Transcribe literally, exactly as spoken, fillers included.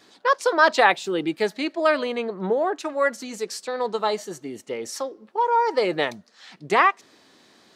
Not so much, actually, because people are leaning more towards these external devices these days. So what are they then? D A C